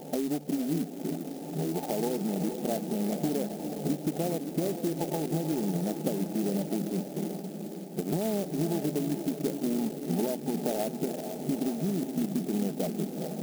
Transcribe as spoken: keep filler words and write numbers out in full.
а его привычка, но его холодная, бесстрастная натура пресекала всякие поползновения наставить его на путь истины. Зная его выдающийся ум, властный характер и другие исключительные качества,